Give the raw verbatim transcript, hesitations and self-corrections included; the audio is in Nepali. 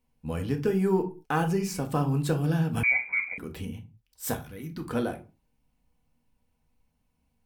मैले त यो आजै सफा हुन्छ होला भनेको थिएँ। साह्रै दुःख लाग्यो।